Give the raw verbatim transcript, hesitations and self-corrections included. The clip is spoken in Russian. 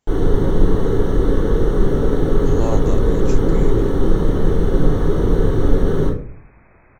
Лада а четыре.